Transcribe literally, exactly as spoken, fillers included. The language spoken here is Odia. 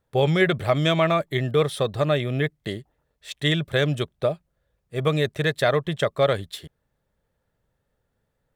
ପୋମିଡ୍ ଭ୍ରାମ୍ୟମାଣ ଇନଡୋର୍ ଶୋଧନ ୟୁନିଟ୍‌ଟି ଷ୍ଟିଲ୍ ଫ୍ରେମ୍‌ଯୁକ୍ତ ଏବଂ ଏଥିରେ ଚାରୋଟି ଚକ ରହିଛି ।